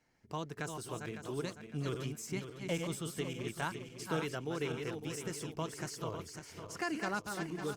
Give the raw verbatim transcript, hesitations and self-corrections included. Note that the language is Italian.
Podcast su avventure, notizie, ecosostenibilità, storie d'amore e interviste su Podcast Stories. Scarica l'app su Google